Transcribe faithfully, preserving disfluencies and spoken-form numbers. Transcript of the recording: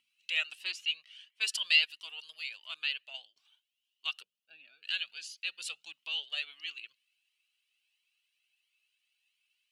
down. The first thing, first time I ever got on the wheel, I made a bowl, like a, you know, and it was it was a good bowl. They were really